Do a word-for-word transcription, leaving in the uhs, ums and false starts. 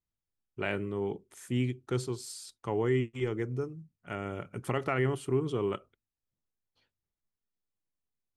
لانه في قصص قويه جدا. آه، اتفرجت على جيم اوف ثرونز ولا لا؟